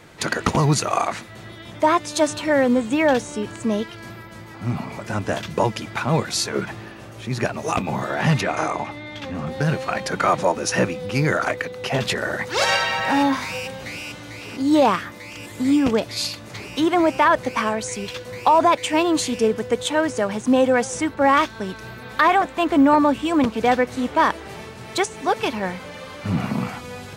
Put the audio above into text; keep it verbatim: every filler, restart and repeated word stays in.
took her clothes off. That's just her in the Zero suit, Snake. Oh, without that bulky power suit, she's gotten a lot more agile. You know, I bet if I took off all this heavy gear, I could catch her. Uh, yeah, you wish. Even without the power suit, all that training she did with the Chozo has made her a super athlete. I don't think a normal human could ever keep up. Just look at her. Hmm.